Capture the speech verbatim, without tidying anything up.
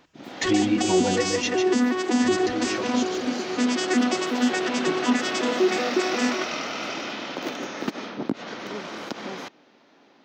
three normalization, and three shocks.